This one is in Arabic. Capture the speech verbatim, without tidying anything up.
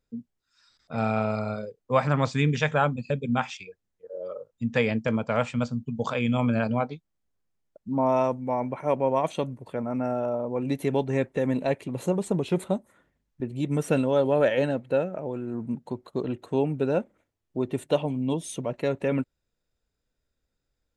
آه واحنا المصريين بشكل عام بنحب المحشي يعني. انت يعني انت ما تعرفش مثلا تطبخ اي نوع من الانواع دي؟ ما ما بح- ما بعرفش اطبخ يعني. انا والدتي برضه هي بتعمل اكل، بس انا بس بشوفها بتجيب مثلا اللي هو ورق عنب ده او الك- الكرنب ده، وتفتحه من النص وبعد كده تعمل